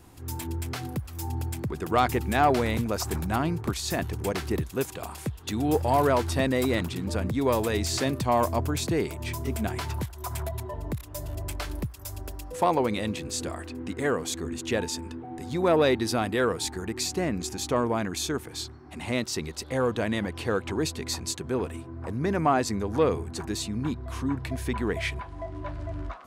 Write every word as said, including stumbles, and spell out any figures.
With the rocket now weighing less than nine percent of what it did at liftoff, dual R L ten A engines on U L A's Centaur upper stage ignite. Following engine start, the aeroskirt is jettisoned. The U L A-designed aeroskirt extends the Starliner's surface, enhancing its aerodynamic characteristics and stability, and minimizing the loads of this unique crewed configuration.